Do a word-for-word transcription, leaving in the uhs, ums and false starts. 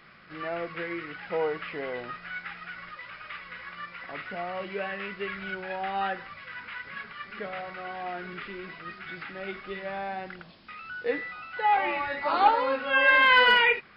No breed is torture. I'll tell you anything you want. Come on, Jesus, just make it end. It's starting over!